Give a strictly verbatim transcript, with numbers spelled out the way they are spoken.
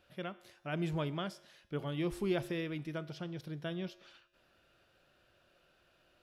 Ahora mismo hay más, pero cuando yo fui hace veintitantos años, treinta años,